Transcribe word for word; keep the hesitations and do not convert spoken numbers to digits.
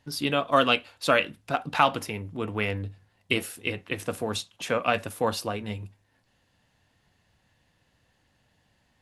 you know, or like, sorry, Pa Palpatine would win if it if the Force cho uh, if the Force lightning